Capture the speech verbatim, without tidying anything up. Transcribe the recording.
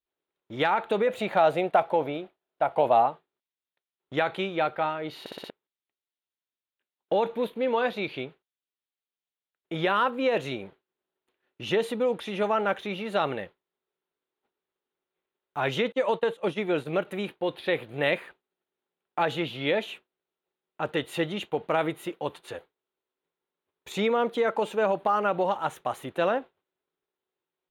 Já k tobě přicházím takový, taková, jaký, jaká jsi. Odpusť mi moje hříchy. Já věřím, že jsi byl ukřižován na kříži za mne. A že tě Otec oživil z mrtvých po třech dnech a že žiješ a teď sedíš po pravici Otce. Přijímám tě jako svého Pána Boha a Spasitele